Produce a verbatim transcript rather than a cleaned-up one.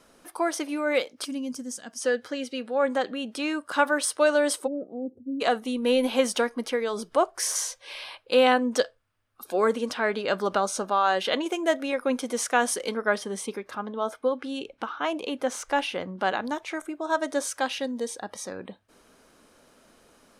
Of course, if you are tuning into this episode, please be warned that we do cover spoilers for all three of the main His Dark Materials books, and for the entirety of La Belle Sauvage. Anything that we are going to discuss in regards to the Secret Commonwealth will be behind a discussion, but I'm not sure if we will have a discussion this episode.